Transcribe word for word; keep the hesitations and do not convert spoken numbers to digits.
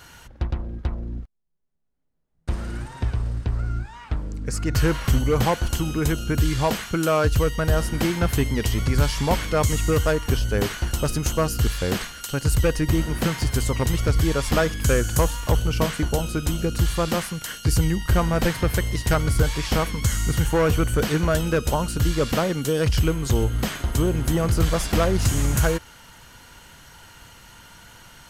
Es geht hip, tude hopp, tude hippity hoppla. Ich wollte meinen ersten Gegner ficken, jetzt steht dieser Schmock, da hab mich bereitgestellt, was dem Spaß gefällt. Zweites Battle gegen fünfzig, das doch glaub nicht, dass dir das leicht fällt. Hoffst auf eine Chance, die Bronze-Liga zu verlassen. Siehst du Newcomer, denkst perfekt, ich kann es endlich schaffen. Müsst mich vor, ich würd für immer in der Bronze-Liga bleiben, wäre recht schlimm so. Würden wir uns in was gleichen halten.